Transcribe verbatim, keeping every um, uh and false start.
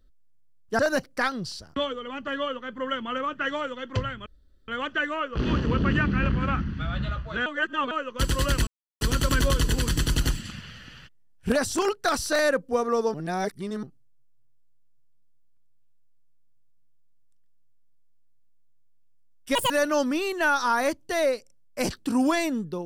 Ya se descansa. Gordo, levanta el gordo, que hay problema. Levanta el gordo, que hay problema. Levanta el gordo, Julio. Voy para allá, cállate para atrás. Me baña la puerta. No, gordo, que hay problema. Levántame el gordo, Julio. Resulta ser, pueblo dominicano, que se denomina a este estruendo